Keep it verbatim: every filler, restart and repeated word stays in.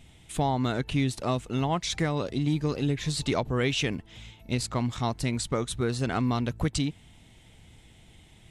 Farmer accused of large-scale illegal electricity operation. Eskom Gauteng spokesperson Amanda Quitty